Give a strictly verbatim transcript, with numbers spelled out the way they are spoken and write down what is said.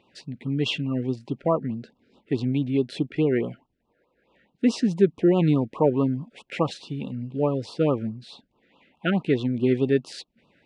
is the commissioner of his department, his immediate superior. This is the perennial problem of trusty and loyal servants. Anarchism gave it its